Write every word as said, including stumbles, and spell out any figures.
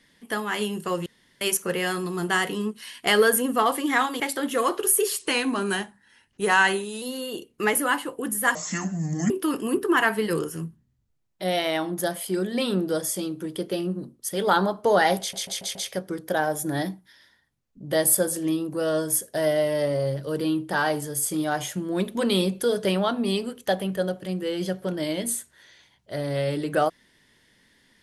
Então, aí envolve chinês, coreano, mandarim. Elas envolvem realmente questão de outro sistema, né? E aí. Mas eu acho o desafio muito, muito maravilhoso. É um desafio lindo, assim, porque tem, sei lá, uma poética por trás, né? Dessas línguas é, orientais, assim, eu acho muito bonito. Eu tenho um amigo que está tentando aprender japonês. É, ele